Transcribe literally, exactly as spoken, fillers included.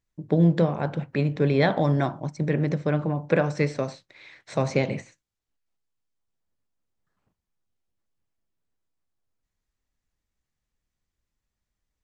punto a tu espiritualidad o no, o simplemente fueron como procesos sociales.